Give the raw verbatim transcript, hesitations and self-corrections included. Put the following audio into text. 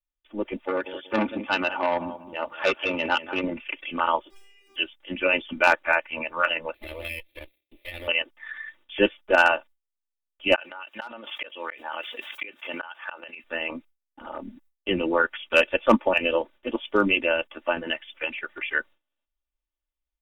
looking forward to spending some time at home, you know, hiking and not putting in fifty miles, just enjoying some backpacking and running with my family. And just, uh, yeah, not not on the schedule right now. It's, it's good to not have anything um, in the works, but at some point it'll it'll spur me to, to find the next adventure for sure.